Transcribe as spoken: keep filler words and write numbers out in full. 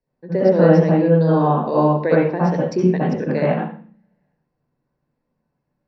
Antes o desayuno o breakfast o tea, Venezuela.